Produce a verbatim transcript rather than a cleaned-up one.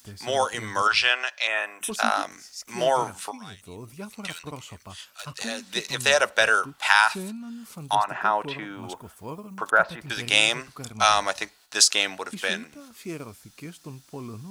more immersion and um, more variety. Uh, if they had a better path on how to progress you through the game, um, I think this game would have been